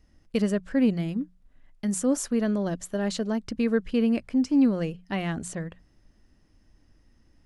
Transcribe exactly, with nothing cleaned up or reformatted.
"It is a pretty name, and so sweet on the lips that I should like to be repeating it continually," I answered.